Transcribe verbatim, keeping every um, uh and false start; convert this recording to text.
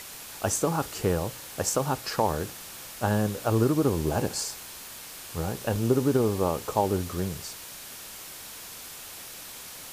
I still have kale, I still have chard, and a little bit of lettuce, right? And a little bit of uh, collard greens.